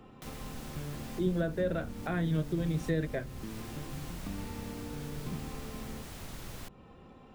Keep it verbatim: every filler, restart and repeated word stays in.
Inglaterra. Ay, no estuve ni cerca.